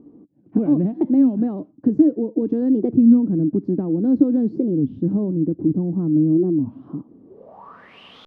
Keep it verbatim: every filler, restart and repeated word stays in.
不然呢、哦？没有没有，可是我我觉得你的听众可能不知道，我那时候认识你的时候，你的普通话没有那么好。